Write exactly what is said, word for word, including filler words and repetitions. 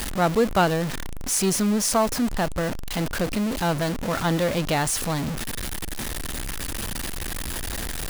Rub with butter, season with salt and pepper, and cook in the oven or under a gas flame.